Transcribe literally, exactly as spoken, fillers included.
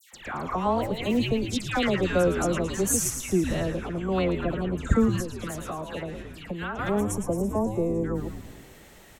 alcohol. If anything, each time I did those, I was like, this is stupid. I'm annoyed, but I'm going to prove this to myself that I cannot drink since I think I'll do.